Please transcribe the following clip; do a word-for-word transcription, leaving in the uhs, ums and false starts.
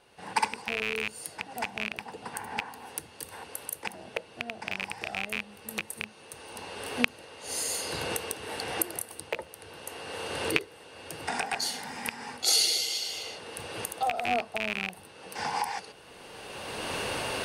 because I don't want to die. I don't want to die. Oh, oh, oh.